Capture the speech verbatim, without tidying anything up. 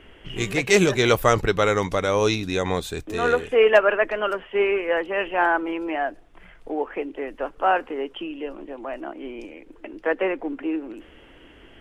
¿Y qué, qué es lo que los fans prepararon para hoy, digamos? Este... No lo sé, la verdad que no lo sé. Ayer ya a mí me ha... hubo gente de todas partes, de Chile, bueno, y bueno, traté de cumplir